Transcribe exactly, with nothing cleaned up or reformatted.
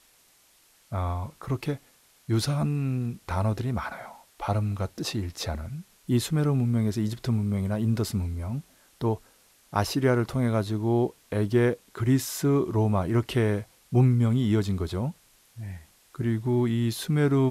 어, 그렇게 유사한 단어들이 많아요. 발음과 뜻이 일치하는. 이 수메르 문명에서 이집트 문명이나 인더스 문명, 또 아시리아를 통해 가지고 에게, 그리스, 로마 이렇게 문명이 이어진 거죠. 네. 그리고 이 수메르